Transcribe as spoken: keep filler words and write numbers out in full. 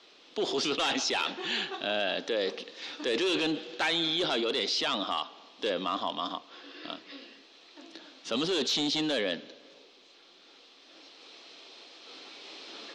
不胡思乱想，呃，对，对，这个跟单一哈有点像哈，对，蛮好蛮好啊。什么是清心的人？